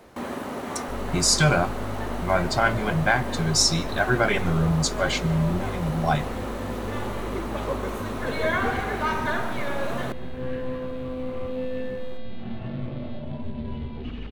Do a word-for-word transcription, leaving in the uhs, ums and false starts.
He stood up, and by the time he went back to his seat, everybody in the room was questioning the meaning of life.